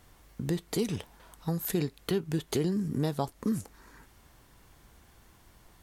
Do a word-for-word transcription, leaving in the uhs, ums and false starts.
Butil. Han fylte butillen med vatten.